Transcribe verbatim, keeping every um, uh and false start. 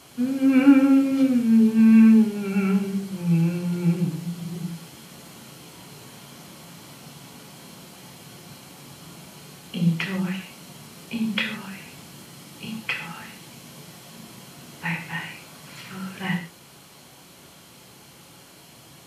Enjoy, enjoy, enjoy. Bye bye.